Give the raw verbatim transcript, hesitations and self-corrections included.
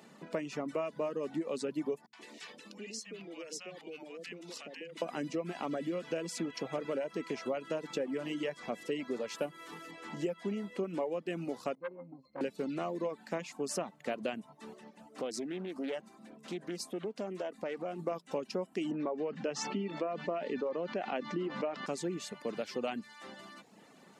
پنجشنبه با رادیو آزادی گفت پلیس مبارزه با مواد مخدر با انجام عملیات در سی و چهار ولایت کشور در جریان یک هفته گذشته یک و نیم تن مواد مخدر مختلف نوع را کشف و ضبط کردند. کاظمی میگوید که بیست و دو تن در پیوند به قاچاق این مواد دستگیر و به ادارات عدلی و قضایی سپرده شدند.